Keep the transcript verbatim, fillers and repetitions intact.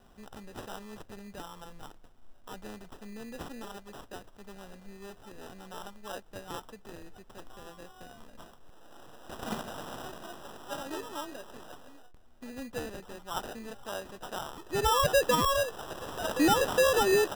and the sun was beating down on us. I gained a tremendous amount of respect for the women who lived here and the amount of work they have to do to take care of their families. I didn't want that to Susan David did watching the show the show. You know what they're doing? No sooner you